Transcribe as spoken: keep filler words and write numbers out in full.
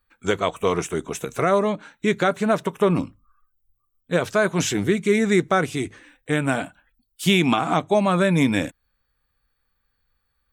δεκαοκτώ ώρες το εικοσιτετράωρο ή κάποιοι να αυτοκτονούν. Ε, αυτά έχουν συμβεί και ήδη υπάρχει ένα κύμα, ακόμα δεν είναι